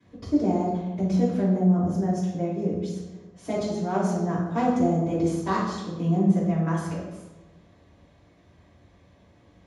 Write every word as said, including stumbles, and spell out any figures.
to the dead, and took from them what was most for their use. Such as were also not quite dead they dispatched with the ends of their muskets.